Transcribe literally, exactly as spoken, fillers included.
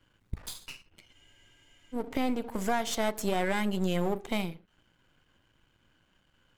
Upendi kuvaa shati ya rangi nyeupe?